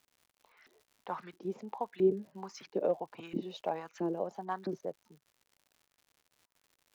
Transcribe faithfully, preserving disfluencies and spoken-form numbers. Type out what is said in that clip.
Doch mit diesem Problem muss sich der europäische Steuerzahler auseinandersetzen.